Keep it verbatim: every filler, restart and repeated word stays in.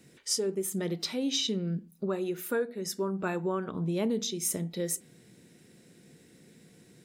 So this meditation where you focus one by one on the energy centers